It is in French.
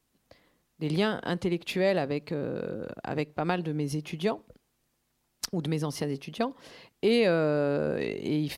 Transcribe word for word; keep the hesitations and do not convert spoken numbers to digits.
des liens intellectuels avec, euh, avec pas mal de mes étudiants ou de mes anciens étudiants. Et, euh, et